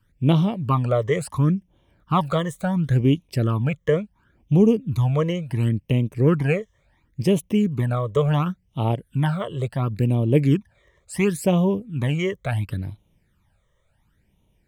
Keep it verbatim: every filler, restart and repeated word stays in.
ᱱᱟᱦᱟᱜ ᱵᱟᱝᱞᱟᱫᱮᱥ ᱠᱷᱚᱱ ᱟᱯᱷᱜᱟᱱᱤᱥᱛᱟᱱ ᱫᱷᱟᱹᱵᱤᱡ ᱪᱟᱞᱟᱣ ᱢᱤᱫᱴᱟᱝ ᱢᱩᱲᱩᱫ ᱫᱷᱚᱢᱱᱤ ᱜᱨᱮᱱᱰ ᱴᱨᱟᱝᱠ ᱨᱳᱰ ᱨᱮ ᱡᱟᱹᱥᱛᱤ ᱵᱮᱱᱟᱣ ᱫᱚᱦᱲᱟ ᱟᱨ ᱱᱟᱦᱟᱜ ᱞᱮᱠᱟ ᱵᱮᱱᱟᱣ ᱞᱟᱹᱜᱤᱫ ᱥᱮᱨ ᱥᱟᱦᱚ ᱫᱟᱹᱭᱤᱭ ᱛᱟᱦᱮᱸ ᱠᱟᱱᱟ ᱾